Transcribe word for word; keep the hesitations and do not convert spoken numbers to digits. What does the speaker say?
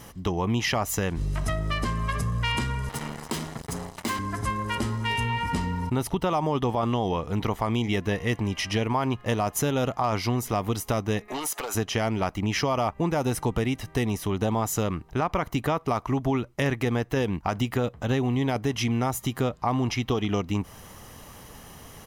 două mii șase. Născută la Moldova Nouă, într-o familie de etnici germani, Ela Zeller a ajuns la vârsta de unsprezece ani la Timișoara, unde a descoperit tenisul de masă. L-a practicat la clubul R G M T, adică Reuniunea de Gimnastică a Muncitorilor din